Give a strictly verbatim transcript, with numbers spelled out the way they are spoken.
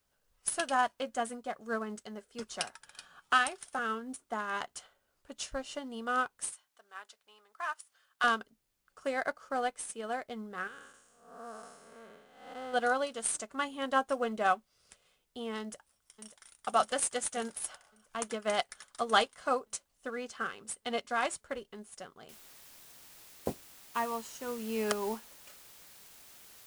so that it doesn't get ruined in the future. I found that Patricia Nemoc's, the magic name in crafts, um, clear acrylic sealer in matte. Literally just stick my hand out the window, and, and about this distance, I give it a light coat three times, and it dries pretty instantly. I will show you